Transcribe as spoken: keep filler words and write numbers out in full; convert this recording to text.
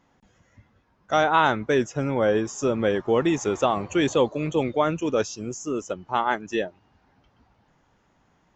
该案被称为是美国历史上最受公众关注的刑事审判案件。